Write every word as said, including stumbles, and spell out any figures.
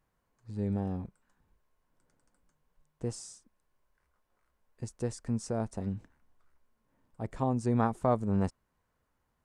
Zoom out. This is disconcerting. I can't zoom out further than this.